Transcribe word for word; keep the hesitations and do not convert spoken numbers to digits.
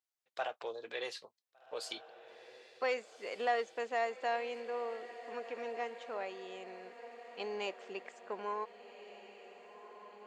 para poder ver eso, ¿o sí? Pues, eh, la vez pasada estaba viendo, como que me enganchó ahí en en Netflix, como